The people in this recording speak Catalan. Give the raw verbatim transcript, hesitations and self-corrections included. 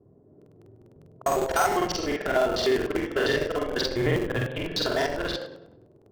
El camp on s'ubicarà el circuit presenta un desnivell de quinze metres